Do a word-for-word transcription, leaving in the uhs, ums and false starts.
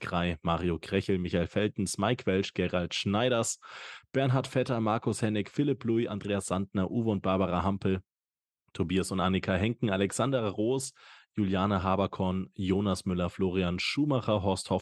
Krei, Mario Krechel, Michael Veltens, Mike Welsch, Gerald Schneiders, Bernhard Vetter, Markus Hennig, Philipp Lui, Andreas Sandner, Uwe und Barbara Hampel, Tobias und Annika Henken, Alexander Roos, Juliane Haberkorn, Jonas Müller, Florian Schumacher, Horst Hoff,